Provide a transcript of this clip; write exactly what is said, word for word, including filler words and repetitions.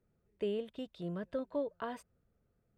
तेल की कीमतों को आस